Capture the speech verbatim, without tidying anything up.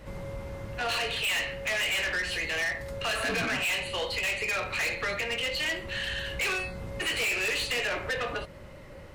Oh, I can't. I have an anniversary dinner. Plus, I've got my hands full. Two nights ago, a pipe broke in the kitchen. It was a deluge. They had to rip up the